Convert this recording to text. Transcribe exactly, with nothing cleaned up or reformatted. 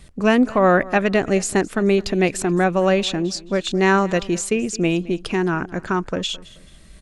Glencore evidently sent for me to make some revelations, which now that he sees me, he cannot accomplish.